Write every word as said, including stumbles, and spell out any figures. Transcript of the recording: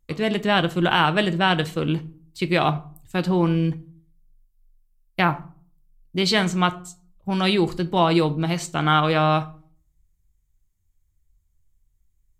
är väldigt värdefull och är väldigt värdefull, tycker jag. För att hon, ja, det känns som att hon har gjort ett bra jobb med hästarna och jag,